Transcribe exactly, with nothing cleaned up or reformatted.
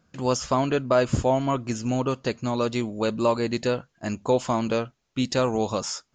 It was founded by former Gizmodo technology weblog editor and co-founder Peter Rojas.